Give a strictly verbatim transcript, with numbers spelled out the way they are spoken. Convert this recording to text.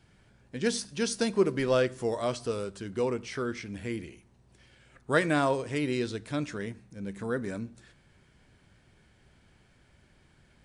And just, just think what it would be like for us to, to go to church in Haiti. Right now, Haiti is a country in the Caribbean